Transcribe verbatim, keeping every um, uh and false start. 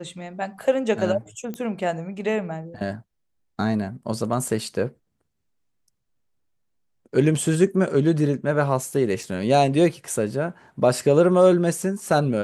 Çalışmaya. Ben karınca kadar Evet. küçültürüm kendimi. Girerim her yere. Evet. Aynen. O zaman seçti. Ölümsüzlük mü, ölü diriltme ve hasta iyileştirme. Yani diyor ki kısaca başkaları mı ölmesin, sen mi